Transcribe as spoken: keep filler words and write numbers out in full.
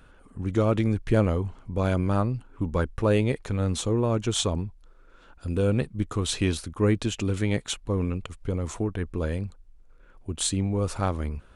regarding the piano by a man who by playing it can earn so large a sum, and earn it because he is the greatest living exponent of pianoforte playing, would seem worth having.